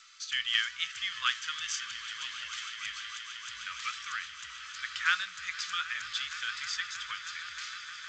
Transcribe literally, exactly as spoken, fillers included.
Studio, if you like to listen to a lot of music. Number three, the Canon PIXMA M G thirty-six twenty.